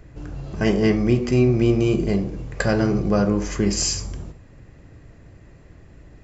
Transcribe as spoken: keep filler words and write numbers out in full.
I Am meeting Minnie At Kallang Bahru First